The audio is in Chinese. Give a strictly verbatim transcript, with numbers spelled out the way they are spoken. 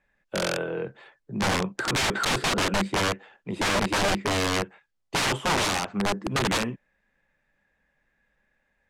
呃那种特别有特色的那些那些那些那个雕塑啊什么的，那里边